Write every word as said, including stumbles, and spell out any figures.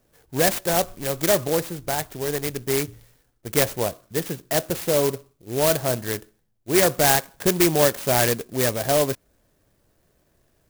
rest up, you know, get our voices back to where they need to be. But guess what? This is episode one hundred. We are back. Couldn't be more excited. We have a hell of a